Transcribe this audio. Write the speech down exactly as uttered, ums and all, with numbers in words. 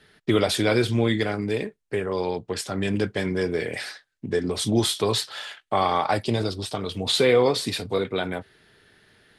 Digo, la ciudad es muy grande, pero pues también depende de, de los gustos. Ah, hay quienes les gustan los museos y se puede planear.